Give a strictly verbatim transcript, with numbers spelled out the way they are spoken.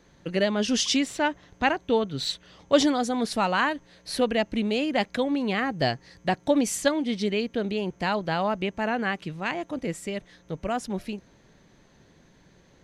Programa Justiça para Todos. Hoje nós vamos falar sobre a primeira caminhada da Comissão de Direito Ambiental da O A B Paraná, que vai acontecer no próximo fim